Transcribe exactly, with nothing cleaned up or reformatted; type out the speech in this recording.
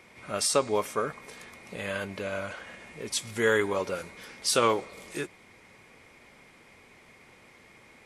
uh, subwoofer, and uh, it's very well done. So it